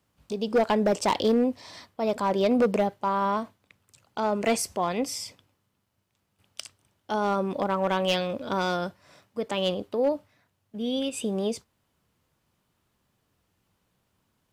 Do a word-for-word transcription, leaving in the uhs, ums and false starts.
Jadi gue akan bacain pada kalian beberapa um, respons um, orang-orang yang uh, gue tanyain itu di sini.